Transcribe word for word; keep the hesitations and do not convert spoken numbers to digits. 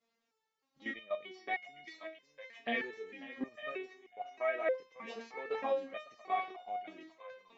During our inspections, areas of improvement were highlighted and the slaughterhouse rectified accordingly.